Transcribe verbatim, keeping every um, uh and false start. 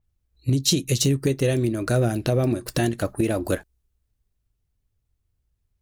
Niki ekirikwetera amaino g'abantu abamwe kutandika kwiragura?